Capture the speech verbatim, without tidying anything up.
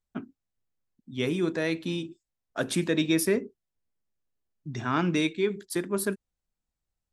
यही होता है कि अच्छी तरीके से ध्यान दे के सिर्फ और सिर्फ